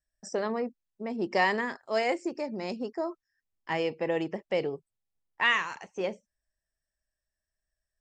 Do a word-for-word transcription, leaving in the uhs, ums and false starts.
Suena muy mexicana. Voy a decir que es México. Ay, pero ahorita es Perú. Ah, sí es.